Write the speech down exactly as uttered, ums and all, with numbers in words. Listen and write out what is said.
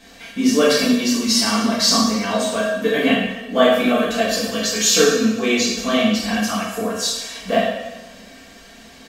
These licks can easily sound like something else, but again, like the other types of licks, there's certain ways of playing these pentatonic fourths that